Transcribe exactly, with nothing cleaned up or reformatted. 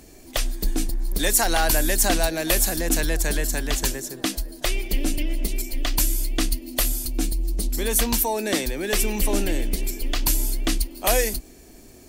Let's halana, let's halana, let's let's let's let's let's let's. Mele simfonele, mele simfonele. Ay.